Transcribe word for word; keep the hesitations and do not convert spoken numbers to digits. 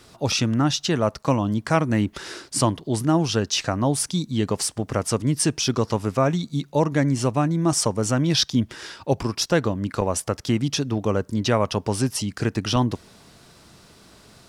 osiemnaście lat kolonii karnej. Sąd uznał, że Cichanouski i jego współpracownicy przygotowywali i organizowali masowe zamieszki. Oprócz tego Mikoła Statkiewicz, długoletni działacz opozycji i krytyk rządu,